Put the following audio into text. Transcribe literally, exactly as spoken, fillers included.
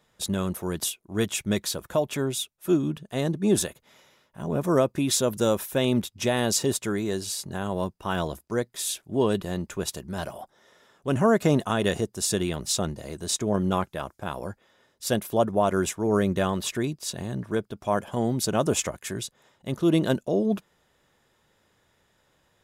It's known for its rich mix of cultures, food, and music. However, a piece of the famed jazz history is now a pile of bricks, wood, and twisted metal. When Hurricane Ida hit the city on Sunday, the storm knocked out power, sent floodwaters roaring down streets, and ripped apart homes and other structures, including an old